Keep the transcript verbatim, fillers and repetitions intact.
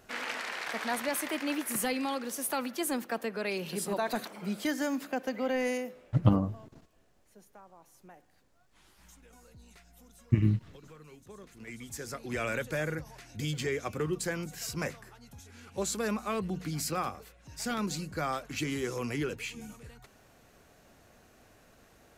Tak nás by asi teď nejvíc zajímalo, kdo se stal vítězem v kategorii hip-hop. Tak, tak vítězem v kategorii no. se stává Smek. Mm-hmm. Odbornou porotu nejvíce zaujal rapper, D J a producent Smek. O svém albu Peace Love sám říká, že je jeho nejlepší.